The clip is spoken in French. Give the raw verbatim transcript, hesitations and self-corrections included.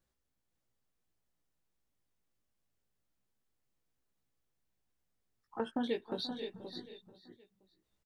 Franchement, je les préfère.